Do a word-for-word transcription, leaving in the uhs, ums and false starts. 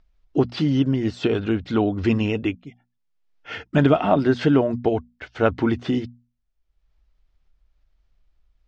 och tio mil söderut låg Venedig. Men det var alldeles för långt bort för att politik